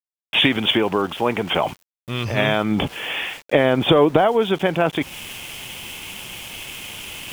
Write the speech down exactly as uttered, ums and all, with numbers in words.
Steven Spielberg's Lincoln film. Mm-hmm. And and so that was a fantastic